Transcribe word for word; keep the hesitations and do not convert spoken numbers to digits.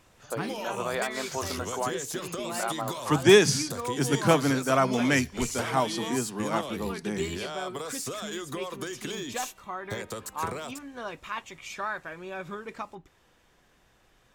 For this is the covenant that I will make with the house of Israel after those days. Jeff Carter, um, even like Patrick Sharp. I mean, I've heard a couple